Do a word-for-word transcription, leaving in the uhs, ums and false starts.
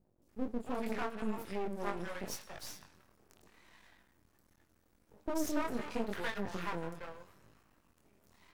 of becoming a wandering steps. It's not an incredible habit though.